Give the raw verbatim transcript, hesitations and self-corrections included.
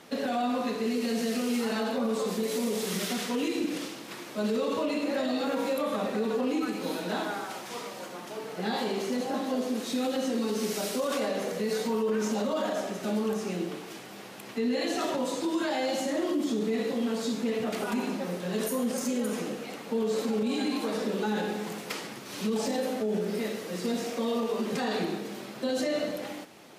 El trabajo que tienen que hacer los liderazgos, los sujetos, los sujetos políticos. Cuando digo política no me refiero a partido político, ¿verdad? ¿Ya? Es estas construcciones emancipatorias, descolonizadoras que estamos haciendo. Tener esa postura es ser un sujeto, una sujeta política, tener conciencia, construir y cuestionar, no ser objeto, eso es todo lo contrario. Entonces,